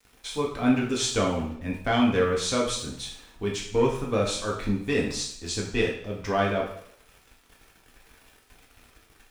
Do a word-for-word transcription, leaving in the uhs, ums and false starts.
looked under the stone and found there a substance which both of us are convinced is a bit of dried up